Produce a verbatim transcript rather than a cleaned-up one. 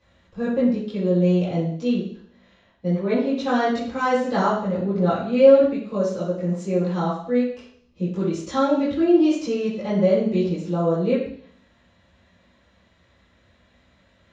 perpendicularly and deep, and when he tried to prise it up and it would not yield because of a concealed half brick, he put his tongue between his teeth and then bit his lower lip